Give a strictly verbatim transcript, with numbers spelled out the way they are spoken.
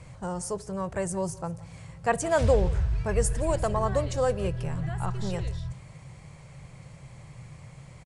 собственного производства. Картина «Долг» повествует о молодом человеке Ахмед.